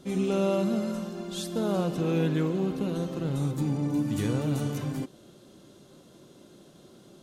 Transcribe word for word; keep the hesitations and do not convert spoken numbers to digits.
Ψηλά στα τελειώτα τραγούδια